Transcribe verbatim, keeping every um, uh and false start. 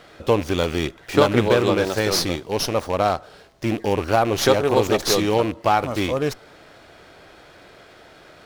δηλαδή Ποιο να μην παίρνουν δηλαδή θέση όσον αφορά την οργάνωση ακροδεξιών πάρτι.